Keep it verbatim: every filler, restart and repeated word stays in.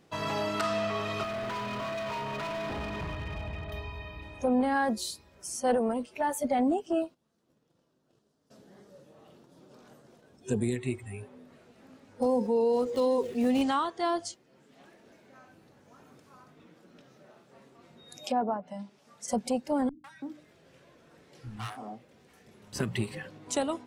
तुमने आज सर उमर की क्लास अटेंड नहीं की? तबीयत ठीक नहीं। ओहो, तो यूनी ना आते आज? क्या बात है, सब ठीक तो है ना? हाँ, सब ठीक है। चलो